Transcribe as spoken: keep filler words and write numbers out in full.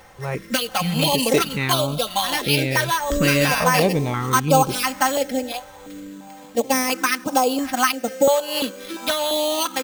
like you need to sit down and plan out a webinar. You need to